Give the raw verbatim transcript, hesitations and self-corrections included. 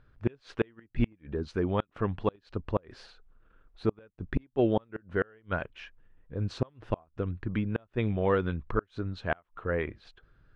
This they repeated as they went from place to place, so that the people wondered very much, and some thought them to be nothing more than persons half crazed.